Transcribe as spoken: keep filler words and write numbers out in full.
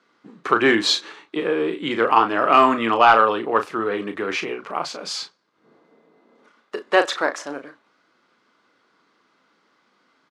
produce uh, either on their own unilaterally or through a negotiated process. That's correct, Senator.